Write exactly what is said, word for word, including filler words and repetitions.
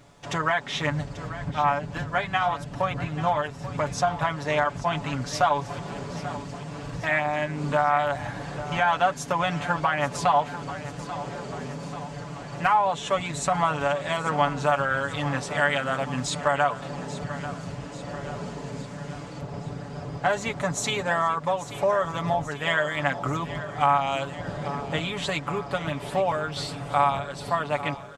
direction. Uh, right now it's pointing north, but sometimes they are pointing south. And uh, yeah, that's the wind turbine itself. Now I'll show you some of the other ones that are in this area that have been spread out. As you can see, there are about four of them over there in a group. Uh, they usually group them in fours, uh, as far as I can